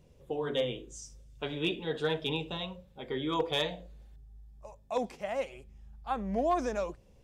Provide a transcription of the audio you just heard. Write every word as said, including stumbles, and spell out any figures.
Four days. Have you eaten or drank anything? Like, are you okay? O- okay? I'm more than okay.